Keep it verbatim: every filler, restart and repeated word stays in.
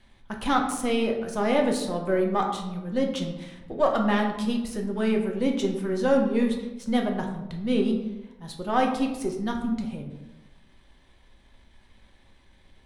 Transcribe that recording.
I can't say as I ever saw very much in your religion, but what a man keeps in the way of religion for his own use is never nothing to me, as what I keeps is nothing to him.